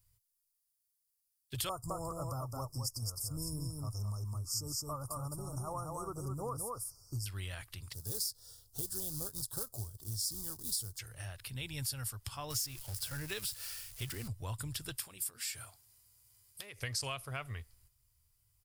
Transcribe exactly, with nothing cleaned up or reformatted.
To talk more about what these tariffs mean, how they might shape our economy, and how our neighbor to the north is reacting to this, Hadrian Mertens Kirkwood is senior researcher at Canadian Center for Policy Alternatives. Hadrian, welcome to the twenty-first show. Hey, thanks a lot for having me.